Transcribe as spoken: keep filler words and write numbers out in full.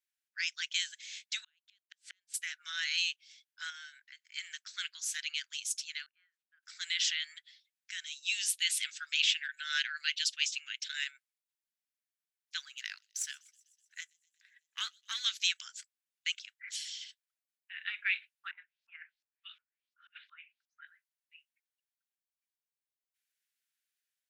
right? Like, is do I get the sense that my, um, in the clinical setting at least, you know, is the clinician going to use this information or not, or am I just wasting my time filling it out? So, uh, all, all of the above. Thank you. A great point. Yeah. Honestly, completely.